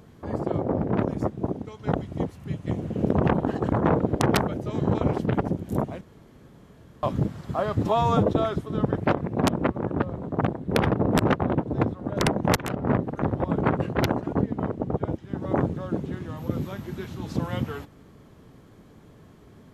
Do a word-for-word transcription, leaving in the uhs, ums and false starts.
Please don't, please don't make me keep speaking. It's its own punishment. I, oh, I apologize for the surrender.